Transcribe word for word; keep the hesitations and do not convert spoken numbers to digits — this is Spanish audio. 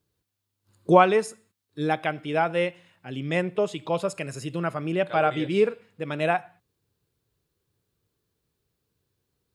¿Cuál es la cantidad de alimentos y cosas que necesita una familia Calorías. para vivir de manera